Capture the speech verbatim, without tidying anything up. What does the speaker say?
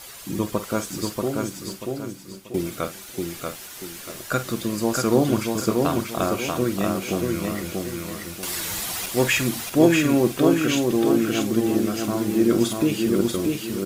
До подкаста, до подкаста, до подкаста, никак, никак, никак. Как тут назывался Рома, что-то Рома, а что я не помню, я не помню уже. В общем, помню только что, только что на самом деле успехи, успехи.